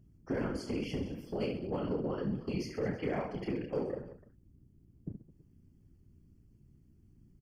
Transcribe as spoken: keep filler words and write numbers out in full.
Ground station, Flight one oh one, please correct your altitude, over.